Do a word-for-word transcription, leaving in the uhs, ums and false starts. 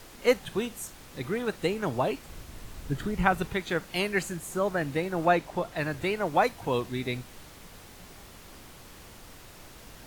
It tweets, agree with Dana White? The tweet has a picture of Anderson Silva and Dana White qu- and a Dana White quote reading,